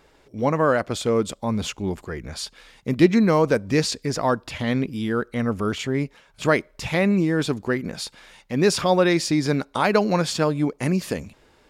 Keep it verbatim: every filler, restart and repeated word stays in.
one of our episodes on the School of Greatness. And did you know that this is our ten-year anniversary? That's right, ten years of greatness. And this holiday season, I don't want to sell you anything.